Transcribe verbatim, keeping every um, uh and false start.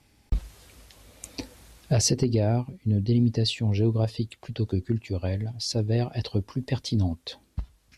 À cet égard, une délimitation géographique plutôt que culturelle s'avère être plus pertinente.